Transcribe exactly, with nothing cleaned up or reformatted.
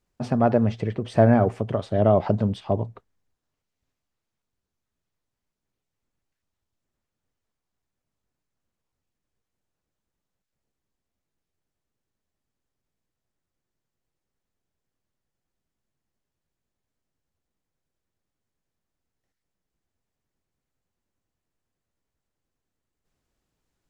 مثلا بعد ما اشتريته بسنة او فترة قصيرة او حد من صحابك؟